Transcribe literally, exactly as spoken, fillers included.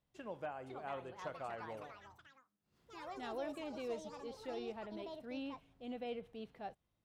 value out of the chuck eye roll. Now what I'm going to do is, is show you how to make three innovative beef cuts.